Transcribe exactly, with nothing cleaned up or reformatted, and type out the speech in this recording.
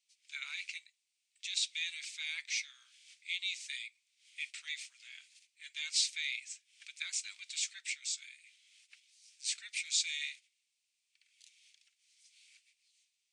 that I can just manufacture anything and pray for that. And that's faith. But that's not what the scriptures say. The scriptures say,